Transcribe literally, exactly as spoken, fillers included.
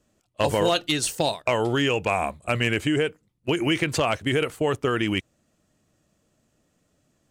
of, of a, what is far. A real bomb. I mean, if you hit, we, we can talk. If you hit at four thirty, we